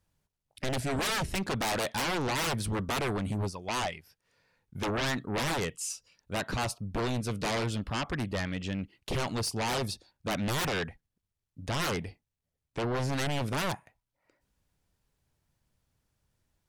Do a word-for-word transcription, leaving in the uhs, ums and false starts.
And if you really think about it, our lives were better when he was alive. There weren't riots that cost billions of dollars in property damage, and countless lives that mattered died. There wasn't any of that.